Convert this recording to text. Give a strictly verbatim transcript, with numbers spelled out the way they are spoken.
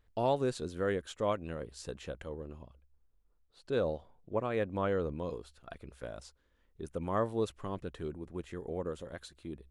"All this is very extraordinary," said Chateau Renaud. "Still, what I admire the most, I confess, is the marvelous promptitude with which your orders are executed.